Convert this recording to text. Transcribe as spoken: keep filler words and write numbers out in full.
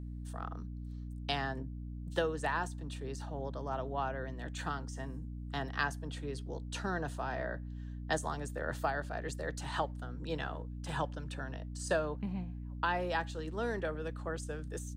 from. And those aspen trees hold a lot of water in their trunks, and, and aspen trees will turn a fire as long as there are firefighters there to help them, you know, to help them turn it. So mm-hmm. I actually learned over the course of this